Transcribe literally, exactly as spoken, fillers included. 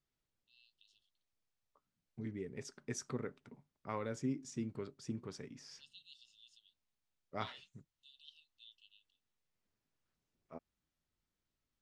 Muy bien, es, es correcto. Ahora sí, cinco, cinco, seis. Ay,